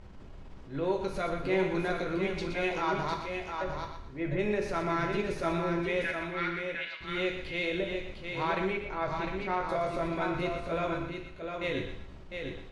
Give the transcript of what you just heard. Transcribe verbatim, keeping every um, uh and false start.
लोक सबके हुनक रुचि के आधार विभिन्न सामाजिक समूह में समूह में किए खेल धार्मिक आ शिक्षा से संबंधित क्लब